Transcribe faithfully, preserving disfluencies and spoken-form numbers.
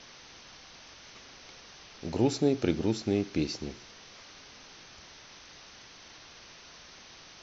грустные прегрустные песни